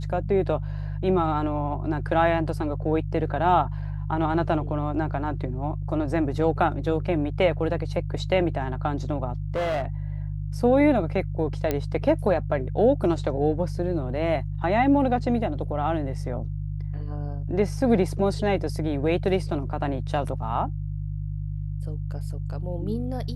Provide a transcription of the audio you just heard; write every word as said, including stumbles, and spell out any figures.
ちかっていうと、今、あの、な、クライアントさんがこう言ってるから、あの、あなたのこの、なんか、なんていうの、この全部条件、条件見て、これだけチェックして、みたいな感じのがあって、そういうのが結構来たりして、結構やっぱり多くの人が応募するので、早い者勝ちみたいなところあるんですよ。で、すぐリスポンスしないと次、ウェイトリストの方に行っちゃうとか。そっかそっか。もうみんな